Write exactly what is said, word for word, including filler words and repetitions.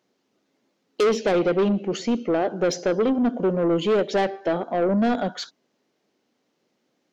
És gairebé impossible d'establir una cronologia exacta o una exclusiva.